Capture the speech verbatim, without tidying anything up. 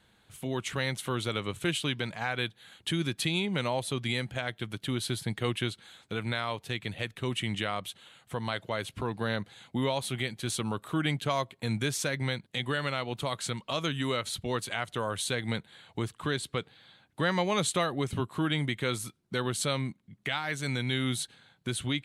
four transfers that have officially been added to the team, and also the impact of the two assistant coaches that have now taken head coaching jobs from Mike White's program. We will also get into some recruiting talk in this segment, and Graham and I will talk some other U F sports after our segment with Chris. But Graham, I want to start with recruiting because there were some guys in the news this week